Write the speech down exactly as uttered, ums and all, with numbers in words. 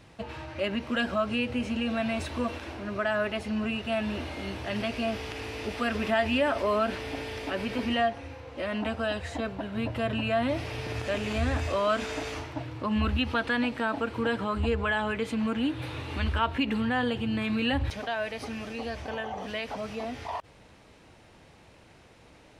ये भी कूड़ा खा गई थी, इसलिए मैंने इसको बड़ा व्हाइट मुर्गी के अंडे के ऊपर बिठा दिया और अभी तो फिलहाल अंडे को एक्सेप्ट भी कर लिया है कर लिया है और वो मुर्गी पता नहीं कहाँ पर कूड़ा खा गई है, बड़ा व्हाइट मुर्गी। मैंने काफ़ी ढूंढा लेकिन नहीं मिला। छोटा व्हाइट मुर्गी का कलर ब्लैक हो गया है।